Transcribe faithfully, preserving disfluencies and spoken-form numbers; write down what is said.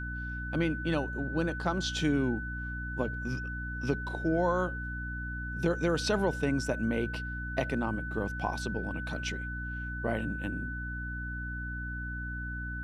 I mean, you know, when it comes to like the, the core, there there are several things that make economic growth possible in a country, right? And, and